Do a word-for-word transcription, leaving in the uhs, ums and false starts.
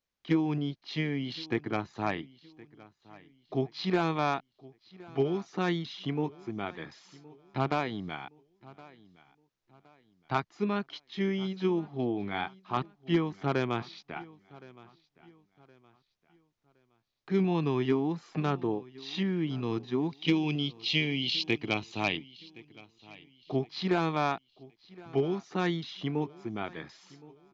況に注意してください。こちらは防災下妻です。ただいま竜巻注意情報が発表されました。雲の様子など周囲の状況に注意してください。こちらは防災下妻です。